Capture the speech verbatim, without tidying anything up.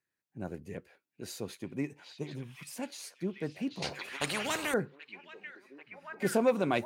Another dip. Just so stupid. They, they're such stupid people. Like you wonder. Because some of them, I